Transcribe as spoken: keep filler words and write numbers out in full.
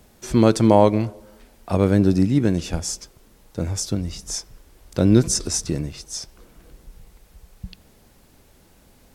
heute Morgen, aber wenn du die Liebe nicht hast, dann hast du nichts. Dann nützt es dir nichts.